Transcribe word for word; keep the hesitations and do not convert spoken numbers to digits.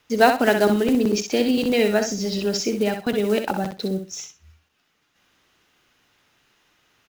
bakoraga muri Minisiteri y'Intebe basize Jenoside yakorewe Abatutsi.